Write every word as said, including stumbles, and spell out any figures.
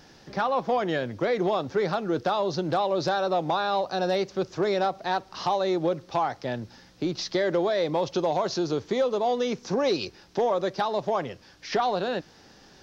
Californian, grade one, three hundred thousand dollars out of the mile and an eighth for three and up at Hollywood Park. And he scared away most of the horses, a field of only three for the Californian. Charlatan.